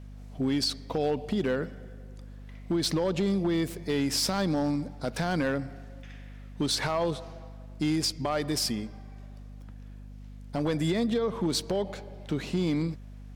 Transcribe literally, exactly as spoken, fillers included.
who is called Peter, who is lodging with a Simon, a tanner, whose house is by the sea. And when the angel who spoke to him